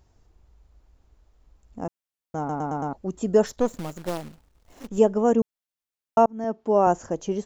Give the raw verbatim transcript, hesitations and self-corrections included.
У тебя что с мозгами? Я говорю, главная Пасха через